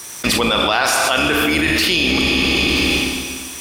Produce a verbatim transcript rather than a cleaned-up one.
when the last undefeated team